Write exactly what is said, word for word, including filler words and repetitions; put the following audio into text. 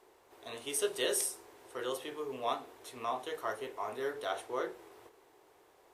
And adhesive discs for those people who want to mount their car kit on their dashboard.